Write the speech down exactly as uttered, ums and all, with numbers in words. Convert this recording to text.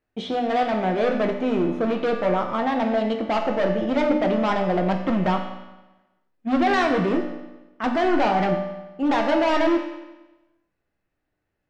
விஷயங்களை நம்ம வேறுபடுத்தி சொல்லிட்டே போகலாம். ஆனா நம்ம இன்னைக்கு பார்க்க போறது இரண்டு பரிமாணங்களை மட்டும்தான். முதலாவது அகங்காரம். இந்த அகங்காரம்